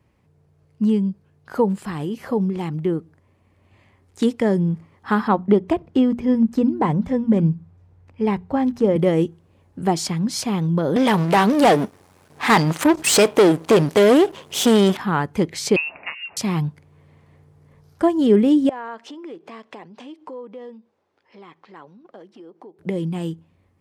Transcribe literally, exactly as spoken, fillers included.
Nhưng không phải không làm được. Chỉ cần họ học được cách yêu thương chính bản thân mình, lạc quan chờ đợi và sẵn sàng mở lòng đón nhận, hạnh phúc sẽ tự tìm tới khi họ thực sự sẵn sàng. Có nhiều lý do khiến người ta cảm thấy cô đơn, lạc lõng ở giữa cuộc đời này.